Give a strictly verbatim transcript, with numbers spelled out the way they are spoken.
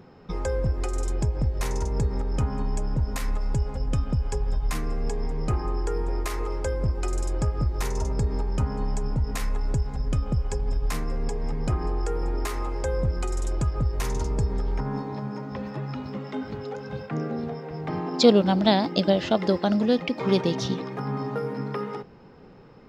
চলুন আমরা এবার সব দোকানগুলো একটু ঘুরে দেখি।